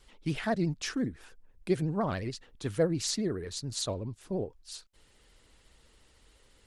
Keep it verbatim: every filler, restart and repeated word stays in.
he had in truth given rise to very serious and solemn thoughts.